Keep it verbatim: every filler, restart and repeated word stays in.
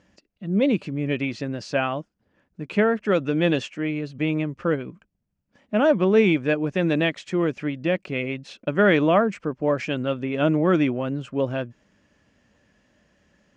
In many communities in the South, the character of the ministry is being improved. And I believe that within the next two or three decades, a very large proportion of the unworthy ones will have